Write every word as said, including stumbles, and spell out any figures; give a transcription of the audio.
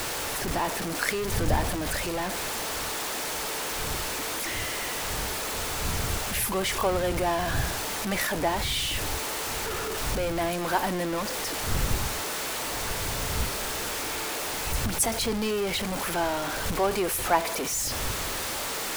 תודעת המתחיל, תודעת המתחילה. לפגוש כל רגע מחדש בעיניים רעננות. מצד שני יש לנו כבר body of practice,